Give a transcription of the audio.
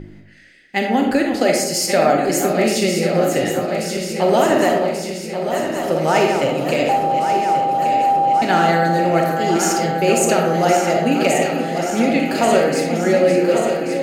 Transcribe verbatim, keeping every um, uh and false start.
And one good place to start is the region you live in. A lot of that, the light that you get, and I are in the Northeast, and based on the light that we get, muted colors really good.